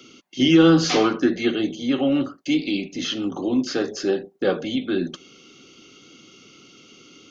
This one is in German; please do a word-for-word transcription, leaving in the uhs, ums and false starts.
Hier sollte die Regierung die ethischen Grundsätze der Bibel